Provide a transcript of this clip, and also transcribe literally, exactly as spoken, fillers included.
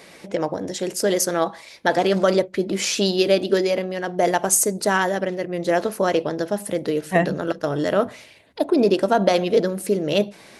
Ma quando c'è il sole sono, magari ho voglia più di uscire, di godermi una bella passeggiata, prendermi un gelato fuori, quando fa freddo io il freddo Eh, non lo tollero e quindi dico vabbè mi vedo un filmetto,